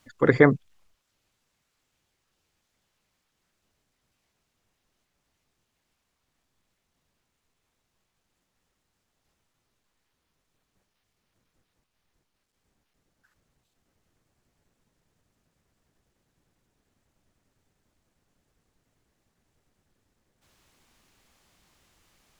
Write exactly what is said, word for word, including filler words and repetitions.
Por ejemplo,